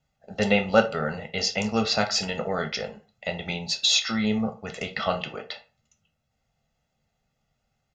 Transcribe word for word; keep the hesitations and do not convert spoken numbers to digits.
The name Ledburn is Anglo-Saxon in origin, and means "stream with a conduit".